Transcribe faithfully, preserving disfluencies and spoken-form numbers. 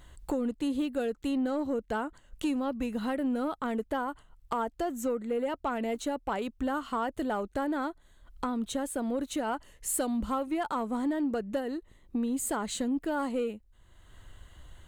कोणतीही गळती न होता किंवा बिघाड न आणता आतच जोडलेल्या पाण्याच्या पाईपला हात लावताना आमच्या समोरच्या संभाव्य आव्हानांबद्दल मी साशंक आहे.